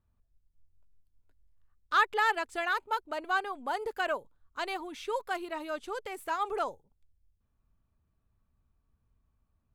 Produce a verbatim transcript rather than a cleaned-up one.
આટલા રક્ષણાત્મક બનવાનું બંધ કરો અને હું શું કહી રહ્યો છું તે સાંભળો.